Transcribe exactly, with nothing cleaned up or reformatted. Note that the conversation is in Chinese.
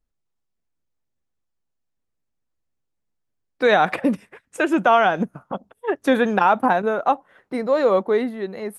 对啊，肯定这是当然的，就是你拿盘子哦，顶多有个规矩，那